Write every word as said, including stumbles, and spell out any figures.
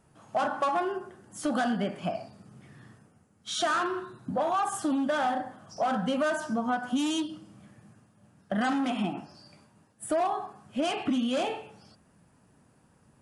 और पवन सुगंधित है। शाम बहुत सुंदर और दिवस बहुत ही रम्य है। सो हे प्रिय,